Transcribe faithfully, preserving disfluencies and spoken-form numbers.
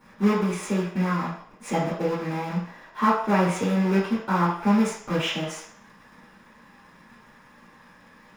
"You'll be safe now," said the old man, half rising and looking up from his bushes.